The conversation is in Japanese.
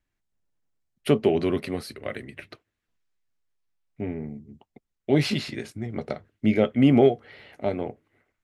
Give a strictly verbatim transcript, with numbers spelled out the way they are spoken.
ちょっと驚きますよ、あれ見ると。うん。美味しいしですね、また。身が、身も、あの、